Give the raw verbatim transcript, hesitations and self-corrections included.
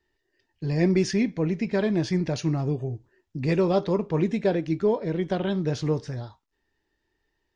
Lehenbizi politikaren ezintasuna dugu, gero dator politikarekiko herritarren deslotzea.